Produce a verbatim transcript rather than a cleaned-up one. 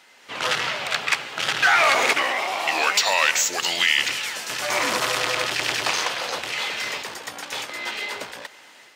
You are tied for the lead.